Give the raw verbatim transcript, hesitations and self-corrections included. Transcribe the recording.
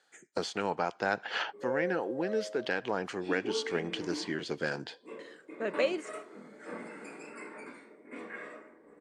us know about that. Verena, when is the deadline for registering to this year's event? But